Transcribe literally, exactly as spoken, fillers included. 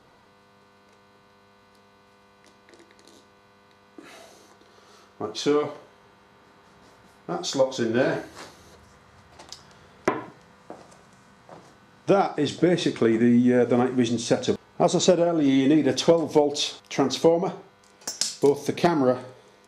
Right, so that slots in there. That is basically the, uh, the night vision setup. As I said earlier, you need a twelve volt transformer. Both the camera